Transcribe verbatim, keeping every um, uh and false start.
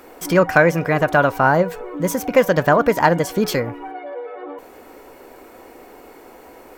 Steal cars in Grand Theft Auto five? This is because the developers added this feature.